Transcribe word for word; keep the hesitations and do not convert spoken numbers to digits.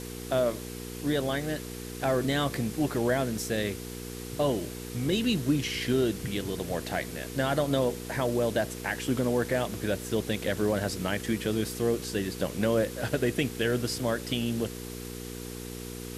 uh, realignment are now can look around and say, oh, maybe we should be a little more tight-knit. Now, I don't know how well that's actually going to work out, because I still think everyone has a knife to each other's throats. They just don't know it. They think they're the smart team with